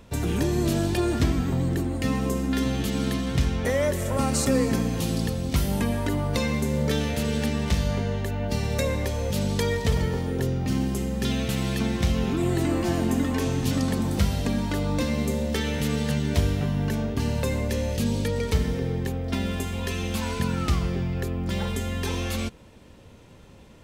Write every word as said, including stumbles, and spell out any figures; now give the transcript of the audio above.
Et français.